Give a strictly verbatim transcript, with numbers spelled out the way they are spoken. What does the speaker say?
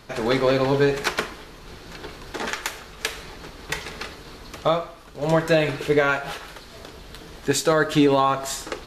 Have to wiggle it a little bit. Oh, one more thing, forgot. The star key locks.